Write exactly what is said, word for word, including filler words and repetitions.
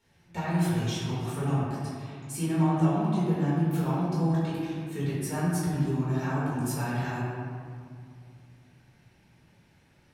Teilfrist hoch verlangt. Sein Mandant übernehme die Verantwortung für den zwanzig Millionen Raub und Zwerghau.